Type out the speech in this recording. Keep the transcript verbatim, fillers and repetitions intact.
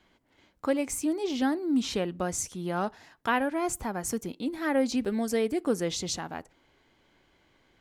کلکسیون ژان میشل باسکیا قرار است توسط این حراجی به مزایده گذاشته شود.